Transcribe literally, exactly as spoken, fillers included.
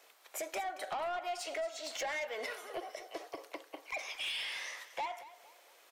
Sit down. Oh, there she goes. She's driving. That's